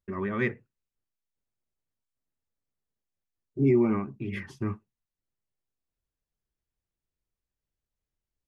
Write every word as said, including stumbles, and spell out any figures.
la voy a ver. Y bueno, y eso.